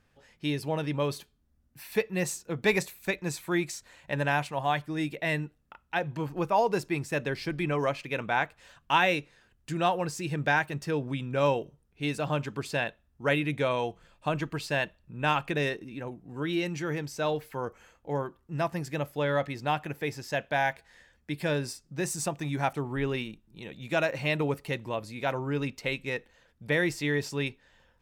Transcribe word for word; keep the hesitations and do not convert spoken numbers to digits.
He is one of the most fitness, or biggest fitness freaks in the National Hockey League. And I, with all this being said, there should be no rush to get him back. I do not want to see him back until we know he is one hundred percent ready to go, one hundred percent not going to, you know, re-injure himself or, or nothing's going to flare up. He's not going to face a setback, because this is something you have to really, you know, you got to handle with kid gloves. You got to really take it very seriously.